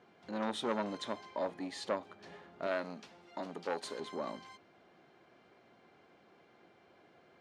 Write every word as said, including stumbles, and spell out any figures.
and then also along the top of the stock um, on the bolter as well.